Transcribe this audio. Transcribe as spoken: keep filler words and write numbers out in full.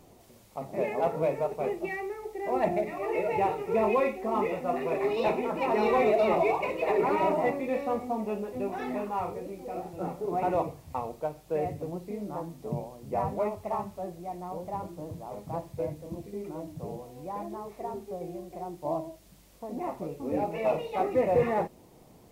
Aspetta, aspetta, aspetta. Il y a white cameras après. Il y a white cameras. Et puis les chansons de Bernard, que tu cantes. Alors, au caspetto musimento, il y a white cameras, il y a no cameras, au caspetto musimento, il y a no cameras, il y a un crampon.